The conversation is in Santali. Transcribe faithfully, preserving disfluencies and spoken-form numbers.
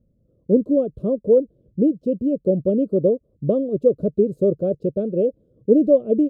ᱩᱱᱠᱩᱣᱟᱜ ᱴᱷᱟᱶ ᱠᱷᱚᱱ ᱢᱤᱫ ᱪᱮᱴᱤᱭᱟᱹ ᱠᱳᱢᱯᱟᱱᱤ ᱠᱚᱫᱚ ᱵᱟᱝ ᱚᱪᱚᱜ ᱠᱷᱟᱹᱛᱤᱨ ᱥᱚᱨᱠᱟᱨ ᱪᱮᱛᱟᱱ ᱨᱮ ᱩᱱᱤ ᱫᱚ ᱟᱹᱰᱤ